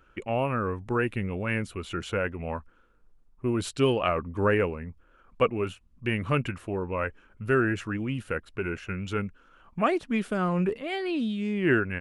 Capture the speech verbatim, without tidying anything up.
the honor of breaking a lance with Sir Sagamore, who was still out grailing, but was being hunted for by various relief expeditions, and might be found any year now.